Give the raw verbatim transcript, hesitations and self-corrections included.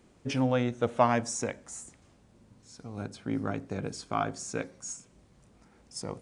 originally the five sixths. So let's rewrite that as five sixths. So